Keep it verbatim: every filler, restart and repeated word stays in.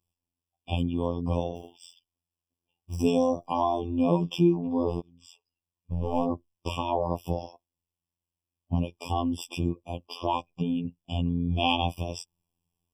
and your goals. There are no two words more powerful when it comes to attracting and manifesting